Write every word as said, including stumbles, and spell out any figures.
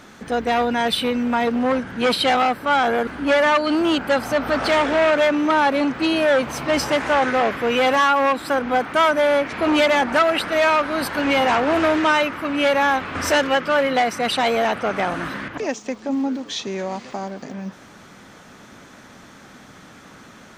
Totdeauna și mai mult ieșeau afară, erau unită, se făceau ore mari, în pieți, peste tot locul. Era o sărbătoare, cum era douăzeci și trei august, cum era unu mai, cum era sărbătorile astea, așa era totdeauna. Este că mă duc și eu afară.